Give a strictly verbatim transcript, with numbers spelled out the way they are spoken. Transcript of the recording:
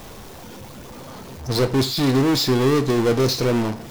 Запусти игру силуэт и угадай страну.